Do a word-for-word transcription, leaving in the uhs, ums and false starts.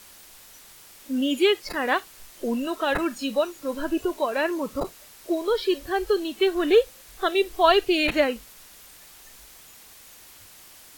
নিজের ছাড়া অন্য কারোর জীবন প্রভাবিত করার মতো কোনো সিদ্ধান্ত নিতে হলেই আমি ভয় পেয়ে যাই।